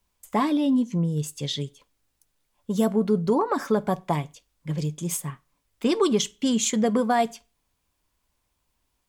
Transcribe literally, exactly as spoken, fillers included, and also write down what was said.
Стали они вместе жить. «Я буду дома хлопотать, — говорит лиса, — ты будешь пищу добывать».